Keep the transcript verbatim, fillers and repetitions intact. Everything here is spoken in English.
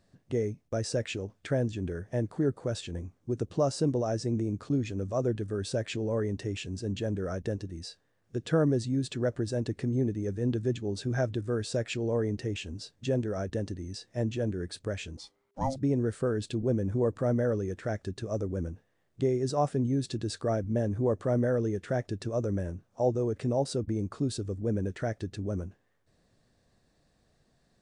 Gay, bisexual, transgender, and queer questioning, with the plus symbolizing the inclusion of other diverse sexual orientations and gender identities. The term is used to represent a community of individuals who have diverse sexual orientations, gender identities, and gender expressions. Lesbian refers to women who are primarily attracted to other women. Gay is often used to describe men who are primarily attracted to other men, although it can also be inclusive of women attracted to women.